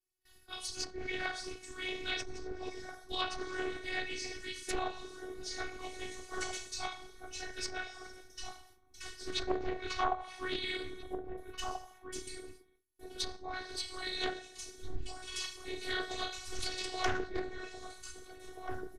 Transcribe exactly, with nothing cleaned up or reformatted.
Be careful not to put any water in there.